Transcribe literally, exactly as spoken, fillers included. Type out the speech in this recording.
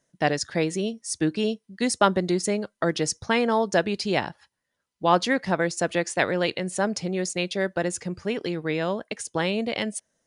that is crazy, spooky, goosebump-inducing, or just plain old W T F. While Drew covers subjects that relate in some tenuous nature but is completely real, explained, and